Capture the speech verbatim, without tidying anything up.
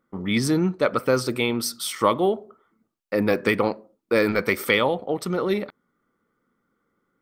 reason that Bethesda games struggle and that they don't and that they fail ultimately.